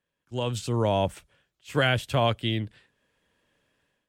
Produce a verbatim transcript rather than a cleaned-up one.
Gloves are off. Trash talking.